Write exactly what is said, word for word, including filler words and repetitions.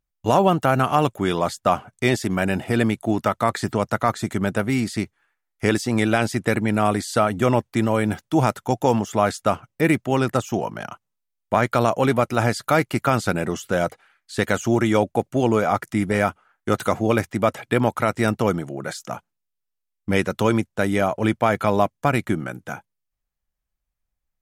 Lauantaina alkuillasta ensimmäinen helmikuuta kaksituhattakaksikymmentäviisi Helsingin länsiterminaalissa jonotti noin tuhat kokoomuslaista eri puolilta Suomea. Paikalla olivat lähes kaikki kansanedustajat sekä suuri joukko puolueaktiiveja, jotka huolehtivat demokratian toimivuudesta. Meitä toimittajia oli paikalla parikymmentä.